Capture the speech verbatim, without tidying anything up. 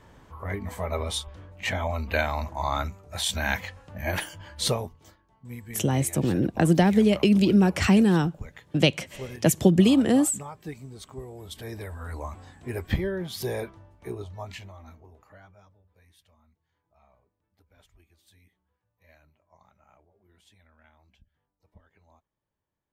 right in front of us, chowing down on a snack. And so Leistungen. Also da will ja irgendwie immer keiner weg. Das Problem ist,